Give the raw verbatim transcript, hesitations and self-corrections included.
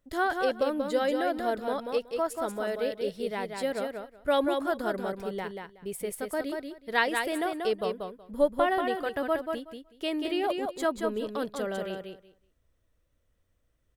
ବୌଦ୍ଧ ଏବଂ ଜୈନ ଧର୍ମ ଏକ ସମୟରେ ଏହି ରାଜ୍ୟର ପ୍ରମୁଖ ଧର୍ମ ଥିଲା, ବିଶେଷ କରି ରାଇସେନ ଏବଂ ଭୋପାଳ ନିକଟବର୍ତ୍ତୀ କେନ୍ଦ୍ରୀୟ ଉଚ୍ଚଭୂମି ଅଞ୍ଚଳରେ ।